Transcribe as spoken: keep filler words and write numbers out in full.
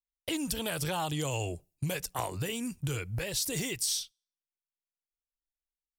Internetradio met alleen de beste hits.